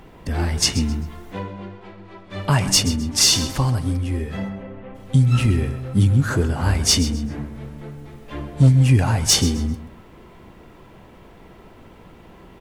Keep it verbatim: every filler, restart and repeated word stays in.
的爱情，爱情启发了音乐，音乐迎合了爱情，音乐爱情。